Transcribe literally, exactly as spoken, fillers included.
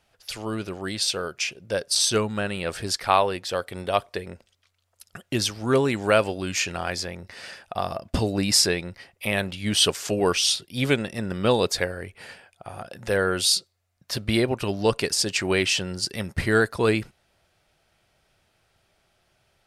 through the research that so many of his colleagues are conducting is really revolutionizing uh, policing and use of force, even in the military. Uh, there's to be able to look at situations empirically